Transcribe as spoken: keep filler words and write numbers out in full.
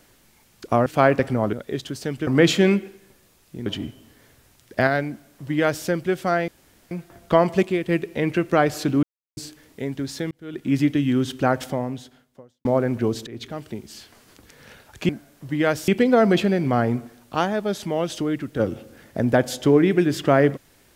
Our fire technology is to simplify mission energy. And we are simplifying complicated enterprise solutions into simple, easy-to-use platforms for small and growth stage companies. We are keeping our mission in mind. I have a small story to tell, and that story will describe